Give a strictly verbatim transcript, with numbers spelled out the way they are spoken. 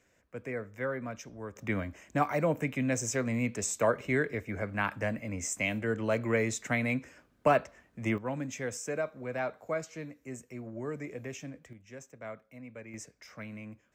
but they are very much worth doing. Now, I don't think you necessarily need to start here if you have not done any standard leg raise training, but the Roman chair sit-up, without question, is a worthy addition to just about anybody's training